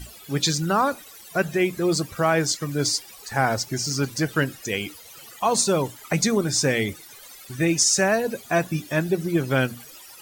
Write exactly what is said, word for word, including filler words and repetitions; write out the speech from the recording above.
which is not a date that was a prize from this task. This is a different date. Also, I do want to say, they said at the end of the event